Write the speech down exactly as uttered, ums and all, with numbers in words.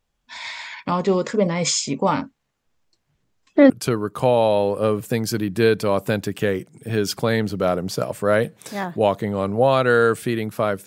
然后就特别难以习惯。To recall of things that he did to authenticate his claims about himself, right? Yeah. Walking on water, feeding five